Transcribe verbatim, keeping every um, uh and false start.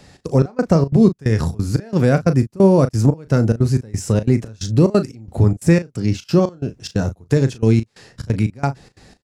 עולם התרבות חוזר, ויחד איתו התזמורת האנדלוסית הישראלית אשדוד, עם קונצרט ראשון שהכותרת שלו היא חגיגה